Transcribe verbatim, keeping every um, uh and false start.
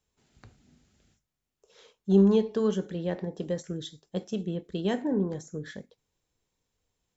И мне тоже приятно тебя слышать, а тебе приятно меня слышать?